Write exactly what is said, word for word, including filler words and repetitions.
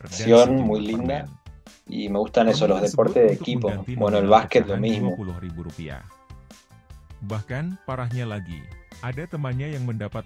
muy linda. Y me gustan eso, los deportes de equipo. Bueno, el básquet lo mismo. Bahkan, parahnya lagi, ada temannya yang mendapat